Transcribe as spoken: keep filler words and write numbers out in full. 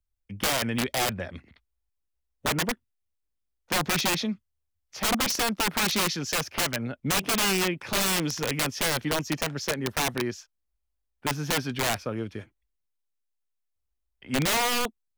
again, and you add them. What number? For appreciation? ten percent for appreciation, says Kevin. Make any claims against him if you don't see ten percent in your properties. This is his address. I'll give it to you. You know,